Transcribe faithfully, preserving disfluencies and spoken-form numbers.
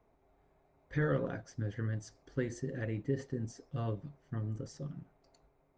Parallax measurements place it at a distance of from the Sun.